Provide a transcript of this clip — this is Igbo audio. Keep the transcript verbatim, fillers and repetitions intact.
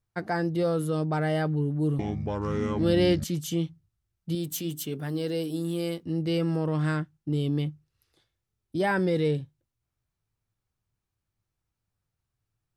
aka ndị ọzọ gbara ya gburugburu nwere echichi dị iche iche banyere ihe ndị mụrụ ha na-eme. Ya mere